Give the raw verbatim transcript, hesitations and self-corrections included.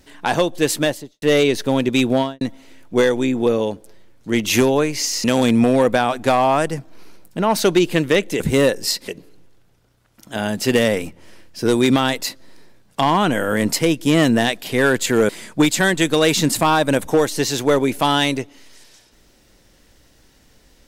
I hope this message today is going to be one where we will rejoice knowing more about God and also be convicted of His uh, today so that we might honor and take in that character. Of, we turn to Galatians five, and of course this is where we find